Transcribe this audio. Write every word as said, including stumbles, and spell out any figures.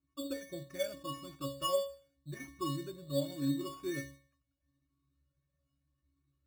também qualquer atuação estatal desprovida de dolo em grosseiro.